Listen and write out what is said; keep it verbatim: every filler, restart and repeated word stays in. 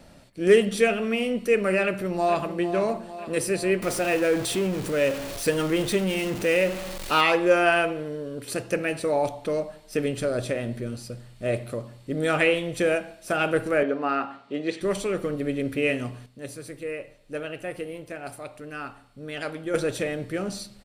leggermente magari più morbido, nel senso di passare dal cinque se non vince niente al um, sette virgola cinque otto se vince la Champions. Ecco, il mio range sarebbe quello, ma il discorso lo condivido in pieno, nel senso che la verità è che l'Inter ha fatto una meravigliosa Champions,